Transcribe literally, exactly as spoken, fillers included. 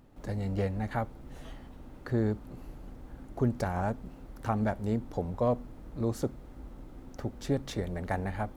ใจเย็นๆนะครับคือคุณจ๋าทำแบบนี้ผมก็รู้สึกถูกเชือดเฉือนเหมือนกันนะครับ